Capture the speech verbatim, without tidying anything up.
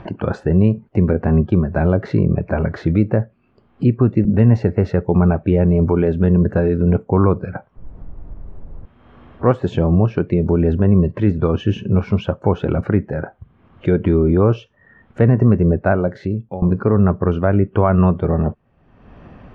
και το ασθενή την βρετανική μετάλλαξη, η μετάλλαξη Β, είπε ότι δεν είναι σε θέση ακόμα να πει αν οι εμβολιασμένοι μεταδίδουν ευκολότερα. Πρόσθεσε όμως ότι οι εμβολιασμένοι με τρεις δόσεις νοσούν σαφώς ελαφρύτερα και ότι ο ιός φαίνεται με τη μετάλλαξη όμικρον να προσβάλλει το ανώτερο